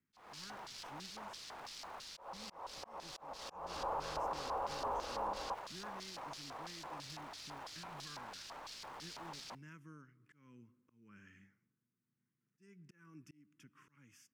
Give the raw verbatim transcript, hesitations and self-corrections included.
not Jesus. He is the everlasting. Your name is engraved in him forever. It will never go away. Dig down deep to Christ.